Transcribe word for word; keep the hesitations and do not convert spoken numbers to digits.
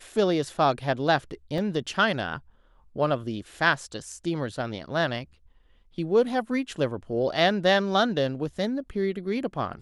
Phileas Fogg had left in the China, one of the fastest steamers on the Atlantic, he would have reached Liverpool and then London within the period agreed upon.